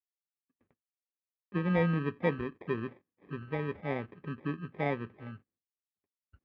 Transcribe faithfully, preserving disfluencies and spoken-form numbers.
Given only the public proof, it is very hard to compute the private one.